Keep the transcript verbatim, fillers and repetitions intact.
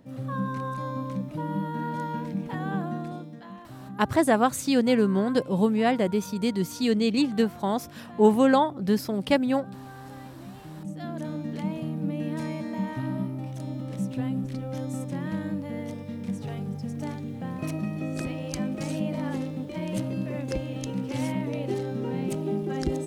Après avoir sillonné le monde, Romuald a décidé de sillonner l'Île-de-France au volant de son camion.